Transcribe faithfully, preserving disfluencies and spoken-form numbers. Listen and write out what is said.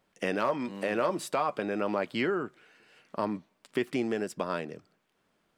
And I'm mm. and I'm stopping, and I'm like, you're, I'm fifteen minutes behind him.